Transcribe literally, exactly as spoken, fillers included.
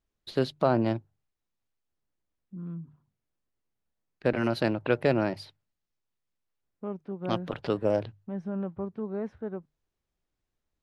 Es España, Mm, pero no sé, no creo que no es. No, Portugal. Portugal. Me sonó portugués, pero